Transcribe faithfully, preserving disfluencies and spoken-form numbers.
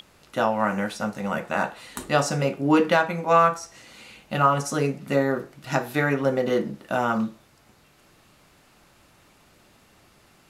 Delrin or something like that. They also make wood dapping blocks, and honestly they have very limited um,